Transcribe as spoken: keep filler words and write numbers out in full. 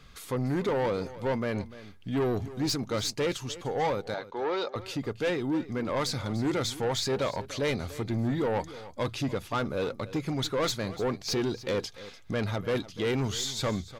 for nytåret, hvor man jo ligesom gør status på året, der er gået, og kigger bagud, men også har nytårsforsætter og planer for det nye år, og kigger fremad. Og det kan måske også være en grund til, at man har valgt Janus som